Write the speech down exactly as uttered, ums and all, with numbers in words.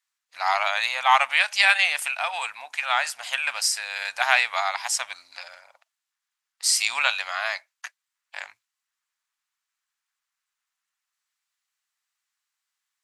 العر... هي العربيات يعني في الأول ممكن لو عايز محل، بس ده هيبقى على حسب ال... السيولة اللي معاك. فاهم؟